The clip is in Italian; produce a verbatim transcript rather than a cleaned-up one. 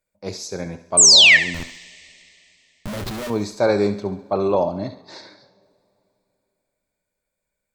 essere nel pallone. Quindi immaginiamo di stare dentro un pallone